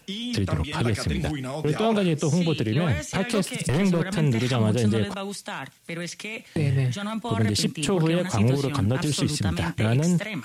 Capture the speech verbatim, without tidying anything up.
드리도록 하겠습니다. 그리고 또 한 가지 또 홍보 드리면 팟캐스트 진행 버튼 누르자마자 이제 네네. 이제 십 초 후에 광고로 건너뛸 수 있습니다. 라는